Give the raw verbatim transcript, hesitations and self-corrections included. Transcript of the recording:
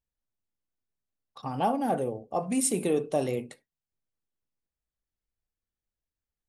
खाना बना रहे हो? अब भी सीख रहे हो इतना लेट?